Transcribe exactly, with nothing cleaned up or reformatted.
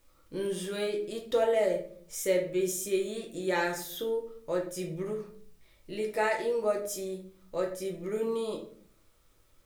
Nzui itole sebesiyei yasu oti blu, lika ingoti oti bluni.